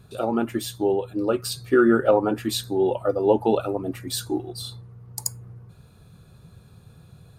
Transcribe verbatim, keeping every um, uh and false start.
Elementary School and Lake Superior Elementary School are the local elementary schools.